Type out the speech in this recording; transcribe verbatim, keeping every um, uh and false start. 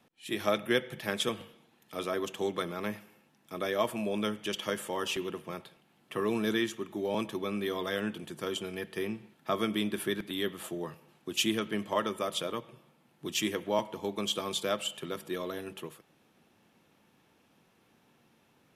She had great potential, as I was told by many, and I often wonder just how far she would have went. Tyrone Ladies would go on to win the All-Ireland in two thousand eighteen, having been defeated the year before. Would she have been part of that setup? Would she have walked the Hoganstown steps to lift the All-Ireland trophy?